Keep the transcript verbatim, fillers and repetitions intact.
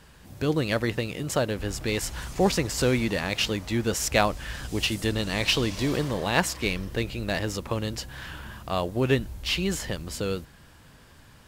building everything inside of his base, forcing Soyu to actually do the scout, which he didn't actually do in the last game, thinking that his opponent uh, wouldn't cheese him. So